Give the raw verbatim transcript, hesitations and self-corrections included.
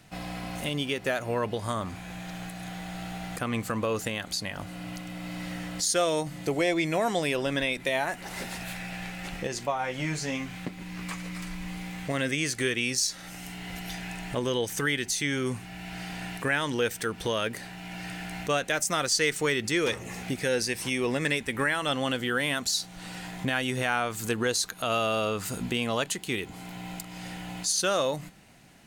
and you get that horrible hum coming from both amps now. So the way we normally eliminate that is by using one of these goodies, a little three to two ground lifter plug. But that's not a safe way to do it, because if you eliminate the ground on one of your amps, now you have the risk of being electrocuted. So